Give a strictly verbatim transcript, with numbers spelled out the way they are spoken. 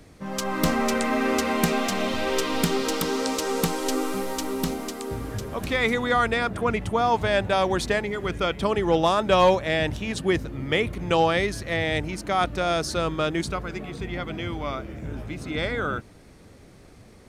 Okay, here we are, NAMM twenty twelve, and uh, we're standing here with uh, Tony Rolando, and he's with Make Noise, and he's got uh, some uh, new stuff. I think you said you have a new uh, V C A, or?